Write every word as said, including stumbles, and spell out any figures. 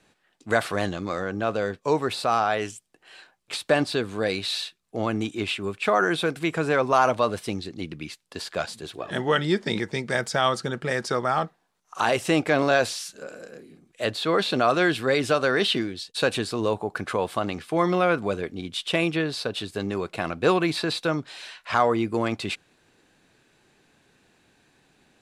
referendum or another oversized, expensive race on the issue of charters, or because there are a lot of other things that need to be discussed as well. And what do you think? You think that's how it's going to play itself out? I think unless uh, EdSource and others raise other issues, such as the local control funding formula, whether it needs changes, such as the new accountability system, how are you going to